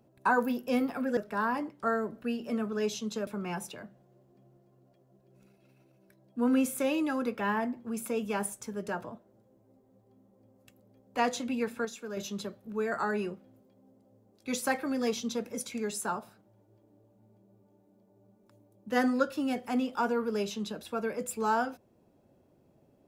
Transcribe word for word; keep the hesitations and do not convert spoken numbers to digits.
Are we in a relationship with God, or are we in a relationship with our master? When we say no to God, we say yes to the devil. That should be your first relationship. Where are you? Your second relationship is to yourself. Then looking at any other relationships, whether it's love,